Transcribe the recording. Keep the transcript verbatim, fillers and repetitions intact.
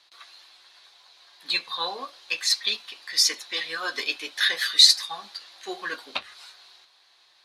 Dubrow explique que cette période était très frustrante pour le groupe.